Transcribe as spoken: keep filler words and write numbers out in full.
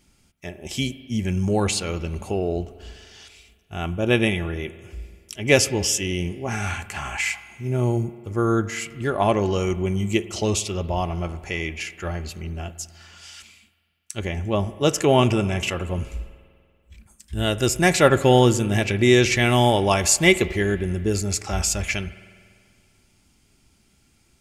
and heat even more so than cold. Um, but at any rate, I guess we'll see. Wow, gosh, you know, The Verge, your auto load when you get close to the bottom of a page drives me nuts. Okay, well, let's go on to the next article. Uh, this next article is in the Hatch Ideas channel. A live snake appeared in the business class section.